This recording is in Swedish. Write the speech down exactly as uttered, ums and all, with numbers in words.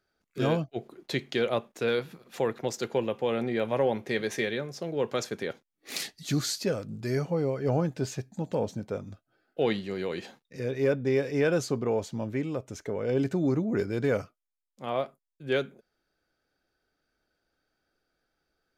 Ja. Och tycker att folk måste kolla på den nya Varan-tv-serien som går på S V T. Just ja, det har jag, jag har inte sett något avsnitt än. Oj, oj, oj. Är, är, det, är det så bra som man vill att det ska vara? Jag är lite orolig, det är det. Ja, det,